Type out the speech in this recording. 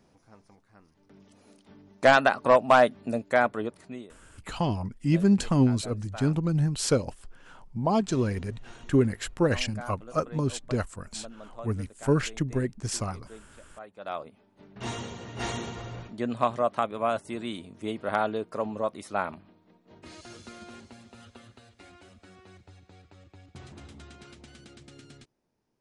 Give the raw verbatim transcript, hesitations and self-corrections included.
Calm, even tones of the gentleman himself, modulated to an expression of utmost deference, were the first to break the silence.